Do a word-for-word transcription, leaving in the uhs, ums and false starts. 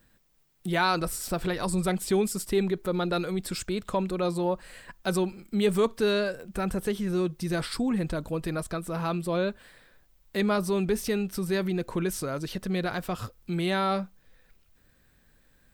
Ja, dass es da vielleicht auch so ein Sanktionssystem gibt, wenn man dann irgendwie zu spät kommt oder so. Also mir wirkte dann tatsächlich so dieser Schulhintergrund, den das Ganze haben soll, immer so ein bisschen zu sehr wie eine Kulisse. Also ich hätte mir da einfach mehr